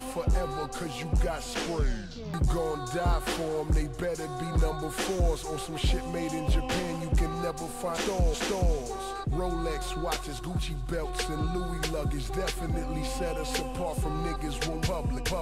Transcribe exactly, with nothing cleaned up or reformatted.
forever cause you got sprayed. You gon' die for them, they better be number fours or some shit made in Japan you can never find stores. stores. Rolex watches, Gucci belts, and Louis luggage definitely set us apart from niggas when public.